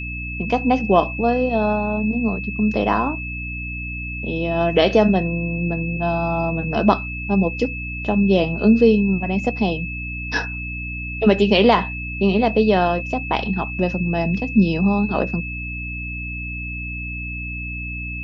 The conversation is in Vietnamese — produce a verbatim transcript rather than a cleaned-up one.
tìm cách network với uh, mấy người trong công ty đó, thì uh, để cho mình mình uh, mình nổi bật hơn một chút trong dàn ứng viên mà đang xếp hàng. Nhưng mà chị nghĩ là chị nghĩ là bây giờ các bạn học về phần mềm chắc nhiều hơn học về phần